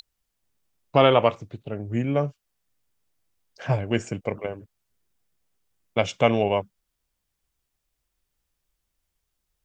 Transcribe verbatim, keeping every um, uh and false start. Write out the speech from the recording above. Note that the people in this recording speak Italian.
Qual è la parte più tranquilla? Eh, questo è il problema. La città nuova.